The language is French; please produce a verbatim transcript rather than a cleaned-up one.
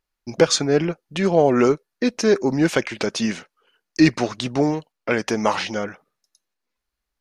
Personnelle, durant le était au mieux facultative, et pour Gibbon, elle était marginale.